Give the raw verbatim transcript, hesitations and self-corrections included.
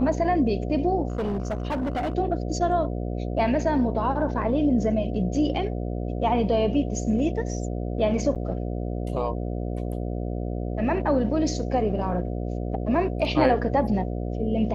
مثلا بيكتبوا في الصفحات بتاعتهم اختصارات. يعني مثلا متعارف عليه من زمان الدي ام، يعني دايابيتس ميليتس، يعني سكر، اه تمام، او البول السكري بالعربي. تمام، احنا لو ايوه كتبنا في الامتحان